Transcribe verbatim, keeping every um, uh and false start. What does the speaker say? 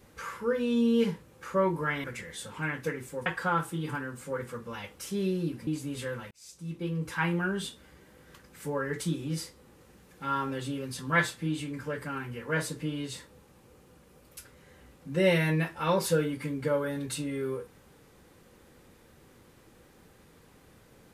pre-programmed temperatures. So one hundred thirty-four black coffee, one hundred forty for black tea. You can use these are like steeping timers for your teas. Um, there's even some recipes you can click on and get recipes. Then also you can go into